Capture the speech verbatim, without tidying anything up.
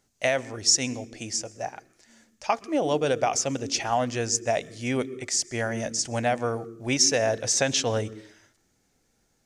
every single piece of that. Talk to me a little bit about some of the challenges that you experienced whenever we said, essentially,